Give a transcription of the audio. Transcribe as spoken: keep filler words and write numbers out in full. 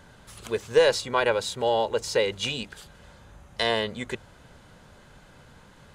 With this, you might have a small, let's say a Jeep, and you could